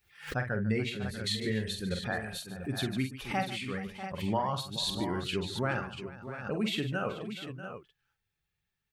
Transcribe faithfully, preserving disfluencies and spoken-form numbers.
like our nation has experienced in the past. It's a recapturing of lost spiritual ground. And we should note, we should note